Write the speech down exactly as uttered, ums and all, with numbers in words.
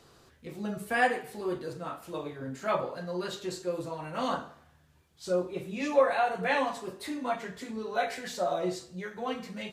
If lymphatic fluid does not flow, you're in trouble. And the list just goes on and on. So if you are out of balance with too much or too little exercise, you're going to make